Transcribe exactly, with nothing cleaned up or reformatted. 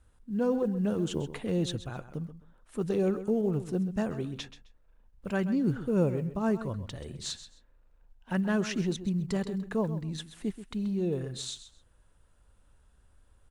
No one knows or cares about them, for they are all of them buried. But I knew her in bygone days, and now she has been dead and gone these fifty years.